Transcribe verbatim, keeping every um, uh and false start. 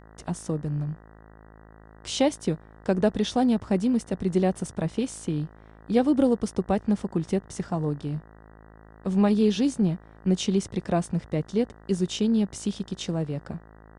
особенным. К счастью, когда пришла необходимость определяться с профессией, я выбрала поступать на факультет психологии. В моей жизни начались прекрасных пять лет изучения психики человека.